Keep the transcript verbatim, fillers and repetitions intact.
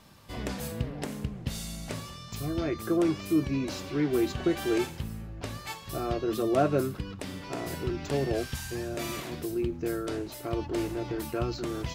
Alright, going through these three ways quickly, uh, there's eleven uh, in total, and I believe there is probably another dozen or